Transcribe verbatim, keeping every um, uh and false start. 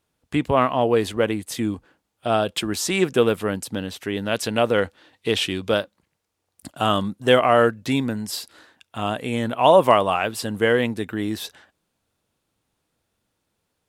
people aren't always ready to uh, to receive deliverance ministry, and that's another issue. But um, there are demons uh, in all of our lives in varying degrees.